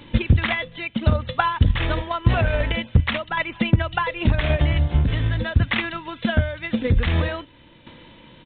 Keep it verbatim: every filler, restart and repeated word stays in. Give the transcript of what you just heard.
Keep the ratchet close by. Someone murdered. Nobody seen, nobody heard it. Just another funeral service. Niggas will